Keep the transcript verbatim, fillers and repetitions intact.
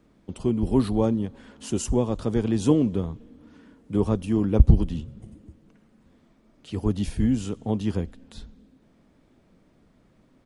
d'entre eux nous rejoignent ce soir à travers les ondes de Radio Lapourdie, qui rediffuse en direct